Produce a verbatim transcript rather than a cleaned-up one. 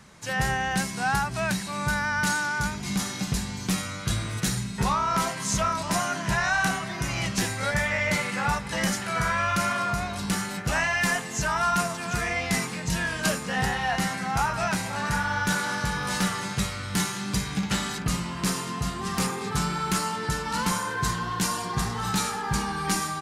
Death of a clown. Won't someone help me to break up this ground? Let's all drink to the death of a